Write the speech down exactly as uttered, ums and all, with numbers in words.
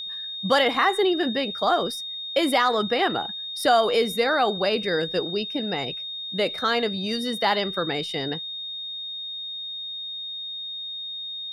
but it hasn't even been close, is Alabama. So is there a wager that we can make that kind of uses that information